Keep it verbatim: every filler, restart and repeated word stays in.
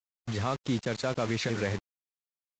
जहां की चर्चा का विषय रह